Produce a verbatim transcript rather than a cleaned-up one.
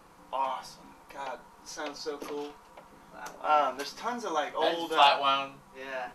awesome. God, it sounds so cool. Um, there's tons of like old. Uh, Flatwound. Yeah.